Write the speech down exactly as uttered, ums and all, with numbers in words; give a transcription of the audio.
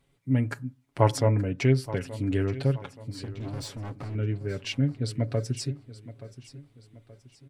մենք բարձրանում էի, չէ՞, դեռ հինգերորդ էր, ասում ապաների վերջն է, ես մտածեցի, ես մտածեցի, ես մտածեցի